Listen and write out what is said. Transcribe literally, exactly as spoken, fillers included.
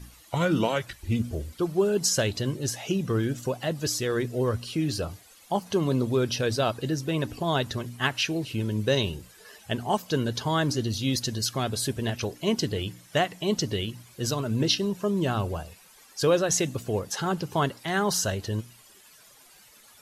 I like people. The word Satan is Hebrew for adversary or accuser. Often when the word shows up, it has been applied to an actual human being. And often the times it is used to describe a supernatural entity, that entity is on a mission from Yahweh. So as I said before, it's hard to find our Satan